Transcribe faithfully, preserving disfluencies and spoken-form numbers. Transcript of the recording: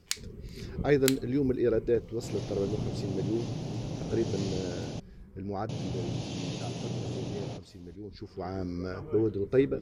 أيضا اليوم الإيرادات وصلت أربعمائة وخمسين مليون تقريبا، المعدل بتاع الفترة خمسين مليون. شوفوا عام بوادر وطيبة